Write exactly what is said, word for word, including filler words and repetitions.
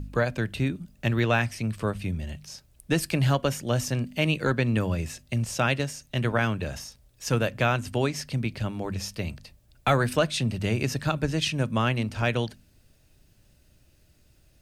breath or two, and relaxing for a few minutes. This can help us lessen any urban noise inside us and around us, so that God's voice can become more distinct. Our reflection today is a composition of mine entitled